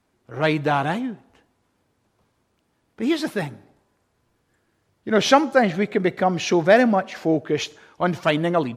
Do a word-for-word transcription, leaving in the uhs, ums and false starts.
ride that out. But here's the thing. You know, sometimes we can become so very much focused on finding a leader